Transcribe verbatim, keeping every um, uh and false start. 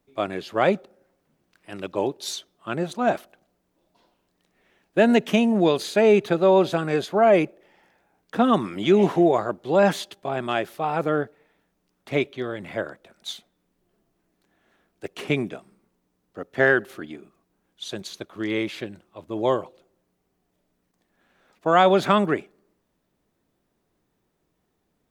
on his right and the goats on his left. Then the king will say to those on his right, "Come, you who are blessed by my Father, take your inheritance, the kingdom prepared for you since the creation of the world. For I was hungry,